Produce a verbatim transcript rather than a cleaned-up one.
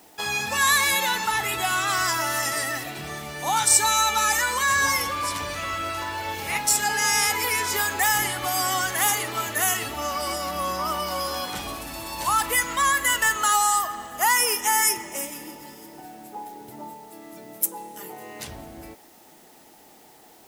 Great and mighty God, awesome are your ways, excellent is your name, oh, name, oh, name, oh. Oh, the man of them, oh, hey, hey, hey.